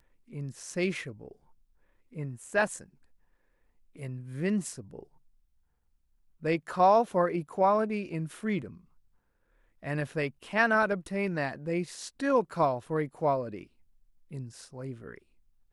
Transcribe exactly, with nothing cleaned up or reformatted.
insatiable, incessant, invincible. They call for equality in freedom, and if they cannot obtain that, they still call for equality in slavery.